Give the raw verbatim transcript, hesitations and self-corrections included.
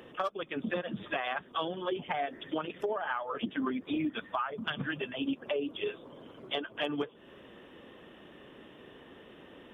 Public and Senate staff only had twenty-four hours to review the five hundred eighty pages, and, and with